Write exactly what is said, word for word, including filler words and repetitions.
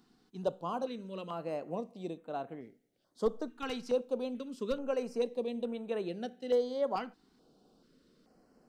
இந்த பாடலின் மூலமாக உணர்த்தியிருக்கிறார்கள். சொத்துக்களை சேர்க்க வேண்டும், சுகங்களை சேர்க்க வேண்டும் என்கிற எண்ணத்திலேயே வாழ்